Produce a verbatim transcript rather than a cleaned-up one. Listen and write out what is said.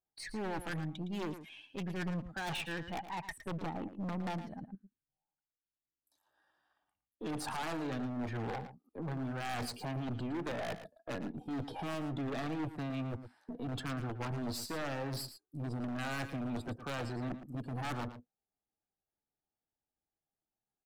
tool for him to use, exerting pressure to expedite momentum. It's highly unusual when you ask, can he do that? And he can do anything in terms of what he says. He's an American, he's the president. He can have a